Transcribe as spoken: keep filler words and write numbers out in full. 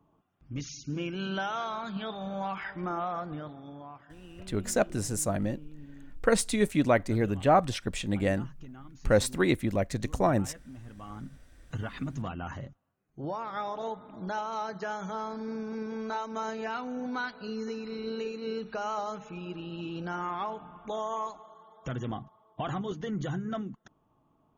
To accept this assignment, press two if you'd like to hear the job description again. Press three if you'd like to decline. وَعَرَضْنَا جَهَنَّمَ يَوْمَئِذٍ لِلْكَافِرِينَ عَرْضًا. तर्जमा, और हम उस दिन जहन्नम